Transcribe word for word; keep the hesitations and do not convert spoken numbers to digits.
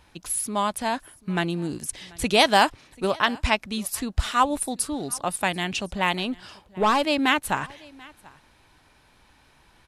smarter money moves. Together, we'll unpack these two powerful tools of financial planning, why they matter,